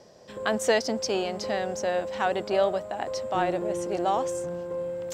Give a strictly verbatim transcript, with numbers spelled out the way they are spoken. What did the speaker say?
uncertainty in terms of how to deal with that biodiversity loss.